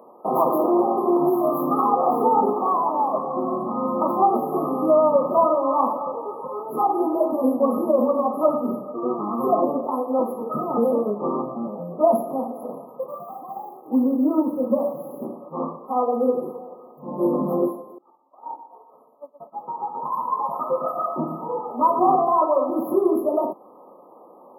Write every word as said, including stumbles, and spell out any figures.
We use the best. Hallelujah. My God, I will refuse to let